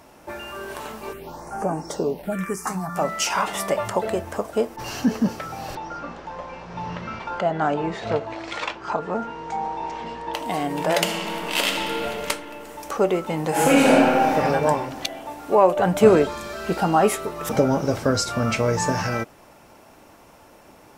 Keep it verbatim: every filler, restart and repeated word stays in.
Going to, one good thing about chopstick, poke it, poke it. Then I use the cover and then put it in the freezer. Well, until it becomes ice cream. The, one, the first one choice I have.